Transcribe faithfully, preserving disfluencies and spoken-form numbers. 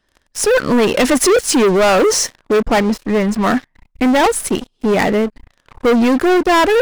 "Certainly, if it suits you, Rose," replied Mister Dinsmore. "And Elsie," he added, "will you go, daughter?"